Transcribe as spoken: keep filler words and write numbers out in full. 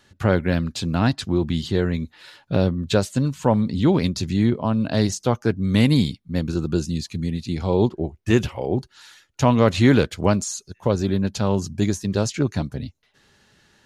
program tonight. We'll be hearing, um, Justin, from your interview on a stock that many members of the BizNews community hold or did hold, Tongaat Hulett, once KwaZulu-Natal's biggest industrial company.